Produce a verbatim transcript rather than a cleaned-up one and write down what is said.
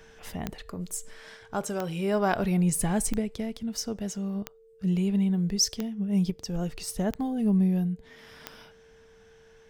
Enfin, er komt altijd wel heel wat organisatie bij kijken of zo, bij zo'n leven in een busje. En je hebt wel even tijd nodig om je een